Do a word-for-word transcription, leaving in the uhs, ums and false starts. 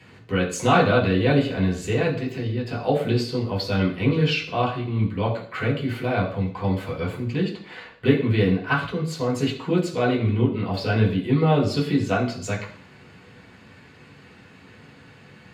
Brad Snyder, der jährlich eine sehr detaillierte Auflistung auf seinem englischsprachigen Blog cranky flyer punkt com veröffentlicht, blicken wir in achtundzwanzig kurzweiligen Minuten auf seine wie immer suffisant sarkastische